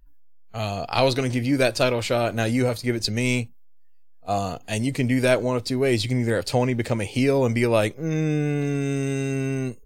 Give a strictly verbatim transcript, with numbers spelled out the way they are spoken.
Uh, I was going to give you that title shot. Now you have to give it to me. Uh, and you can do that one of two ways. You can either have Tony become a heel and be like, mm,